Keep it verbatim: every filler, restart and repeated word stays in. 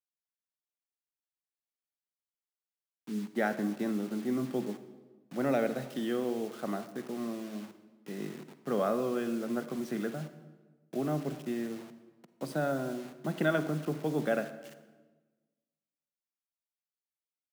Ya, te entiendo, te entiendo un poco. Bueno, la verdad es que yo jamás he como eh, probado el andar con bicicleta. Uno, porque, o sea, más que nada la encuentro un poco cara.